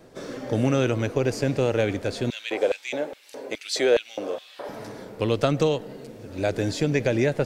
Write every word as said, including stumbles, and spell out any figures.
como uno de los mejores centros de rehabilitación de América Latina, inclusive del mundo. Por lo tanto, la atención de calidad está